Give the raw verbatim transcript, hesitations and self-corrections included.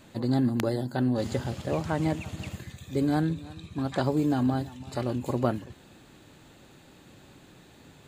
dengan membayangkan wajah atau hanya dengan mengetahui nama calon korban.